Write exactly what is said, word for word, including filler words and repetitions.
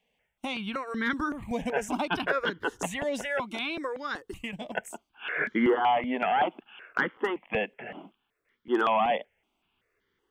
hey, you don't remember what it was like to have a zero zero game or what? You know? Yeah, you know, I I think that, you know, I